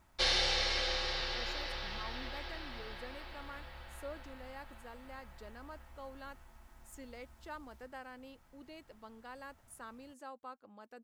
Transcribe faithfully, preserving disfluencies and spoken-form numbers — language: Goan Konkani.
तशेंच माउंटबॅटन येवजणे प्रमाण स जुलयाक जाल्ल्या जनमत कौलांत सिलेटच्या मतदारांनी उदेंत बंगालांत सामील जावपाक मतदान